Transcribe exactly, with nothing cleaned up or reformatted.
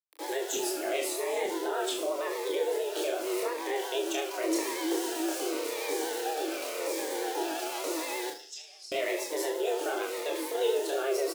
Large format Unique fragment interpreter. Spirit is a new product that fully utilizes